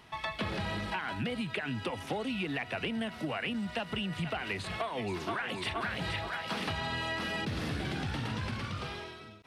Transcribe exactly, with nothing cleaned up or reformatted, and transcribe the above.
American Top cuarenta en la cadena cuarenta principales. All right, right, right.